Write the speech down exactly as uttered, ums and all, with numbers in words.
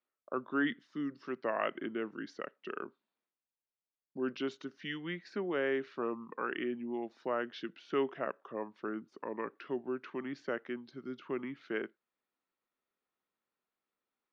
are great food for thought in every sector. We're just a few weeks away from our annual flagship SOCAP conference on October twenty-second to the twenty-fifth.